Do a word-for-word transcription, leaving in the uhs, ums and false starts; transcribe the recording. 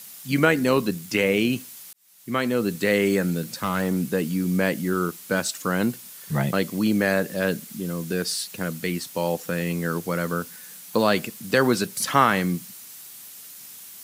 you might know the day, you might know the day and the time that you met your best friend. Right. Like we met at, you know, this kind of baseball thing or whatever. But like there was a time